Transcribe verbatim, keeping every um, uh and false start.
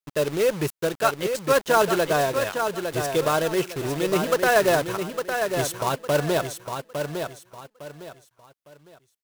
में बिस्तर का एक्स्ट्रा चार्ज लगाया गया, जिसके बारे में शुरू में नहीं बताया गया था। नहीं बताया गया इस बात पर मैं इस बात पर मैं इस बात पर मैं इस बात पर मैं